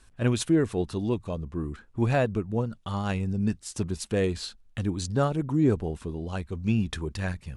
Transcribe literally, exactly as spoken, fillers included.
and it was fearful to look on the brute, who had but one eye in the midst of his face, and it was not agreeable for the like of me to attack him.